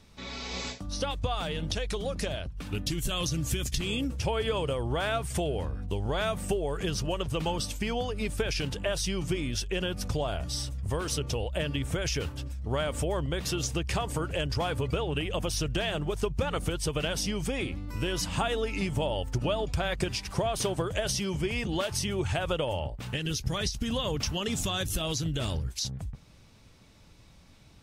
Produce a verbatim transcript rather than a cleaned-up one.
Stop by and take a look at the two thousand fifteen Toyota RAV four. The RAV four is one of the most fuel-efficient S U Vs in its class. Versatile and efficient, RAV four mixes the comfort and drivability of a sedan with the benefits of an S U V. This highly evolved, well-packaged crossover S U V lets you have it all and is priced below twenty-five thousand dollars.